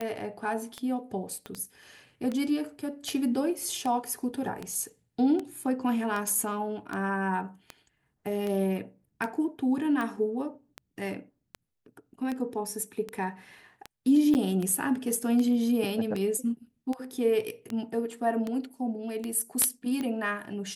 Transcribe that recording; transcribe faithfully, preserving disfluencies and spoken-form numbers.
é, é quase que opostos. Eu diria que eu tive dois choques culturais. Um foi com relação a, é, a cultura na rua. é, Como é que eu posso explicar? Higiene, sabe? Questões de higiene mesmo. Porque eu, tipo, era muito comum eles cuspirem na, no